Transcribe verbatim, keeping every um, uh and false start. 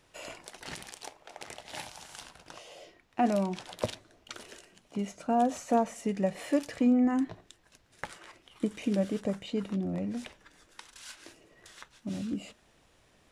Alors, des strass, ça c'est de la feutrine. Et puis bah, des papiers de Noël. Voilà,